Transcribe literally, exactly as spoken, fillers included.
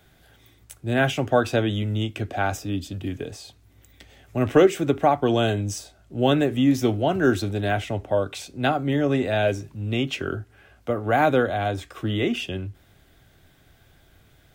The national parks have a unique capacity to do this. When approached with the proper lens, one that views the wonders of the national parks not merely as nature, but rather as creation,